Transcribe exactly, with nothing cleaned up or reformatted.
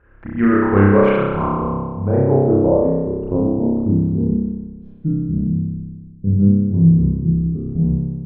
Iroquois Russia Congo mangled their bodies with tomahawks and swords, stripped them, and then flung them into the torrent.